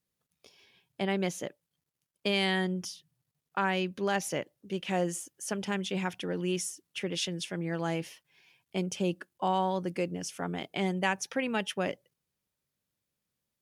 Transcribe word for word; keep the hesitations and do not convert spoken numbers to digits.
And I miss it. And I bless it, because sometimes you have to release traditions from your life and take all the goodness from it. And that's pretty much what